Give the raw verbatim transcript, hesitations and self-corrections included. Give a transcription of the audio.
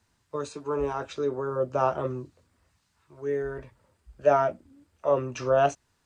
or Sabrina actually wear that um weird that um dress.